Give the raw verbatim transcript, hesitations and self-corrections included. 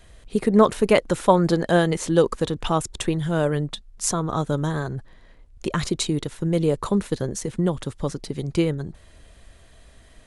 He could not forget the fond and earnest look that had passed between her and some other man, the attitude of familiar confidence if not of positive endearment.